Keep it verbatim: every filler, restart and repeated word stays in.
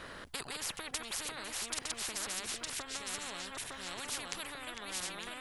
It whispered to me, she said, from the room, when she put her arm around me.